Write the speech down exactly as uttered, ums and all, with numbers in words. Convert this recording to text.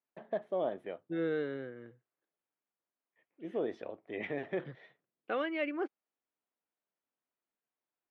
そうなんですよ。うんうんうん。嘘でしょっていう。たまにあります